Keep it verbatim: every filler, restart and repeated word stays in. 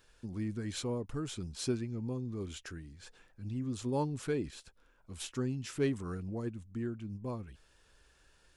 They saw a person sitting among those trees, and he was long-faced, of strange favor and white of beard and body.